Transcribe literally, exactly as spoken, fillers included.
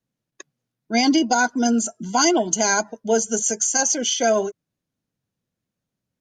Randy Bachman's "Vinyl Tap" was the successor show.